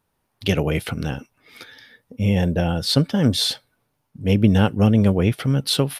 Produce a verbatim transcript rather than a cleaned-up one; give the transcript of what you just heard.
get away from that. And uh, sometimes maybe not running away from it so